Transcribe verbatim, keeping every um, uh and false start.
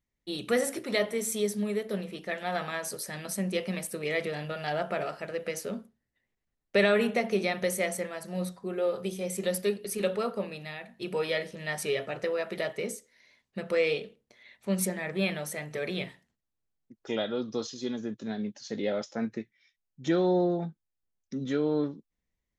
Y pues es que Pilates sí es muy de tonificar nada más, o sea, no sentía que me estuviera ayudando nada para bajar de peso. Pero ahorita que ya empecé a hacer más músculo, dije, si lo estoy, si lo puedo combinar y voy al gimnasio y aparte voy a Pilates, me puede funcionar bien, o sea, en teoría. Claro, dos sesiones de entrenamiento sería bastante. Yo, yo